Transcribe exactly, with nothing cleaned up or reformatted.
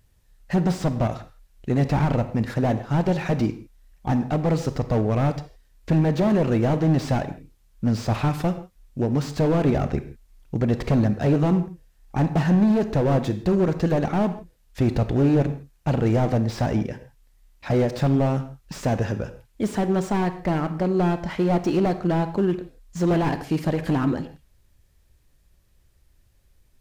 هذا الصباغ لنتعرف من خلال هذا الحديث عن أبرز التطورات في المجال الرياضي النسائي من صحافة ومستوى رياضي، وبنتكلم أيضا عن أهمية تواجد دورة الألعاب في تطوير الرياضة النسائية. حياك الله أستاذة هبة. يسعد مساك عبد الله، تحياتي لك ولكل زملائك في فريق العمل.